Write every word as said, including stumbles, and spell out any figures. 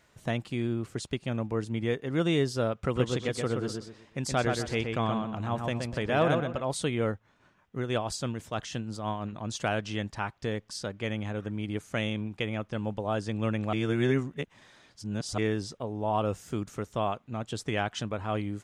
Thank you for speaking on No Borders Media. It really is a privilege, privilege to get sort of this insider's, insider's take on, on how, how things, things played out, out, but also your really awesome reflections on on strategy and tactics, uh, getting ahead of the media frame, getting out there, mobilizing, learning. Really, really, and this is a lot of food for thought, not just the action, but how you've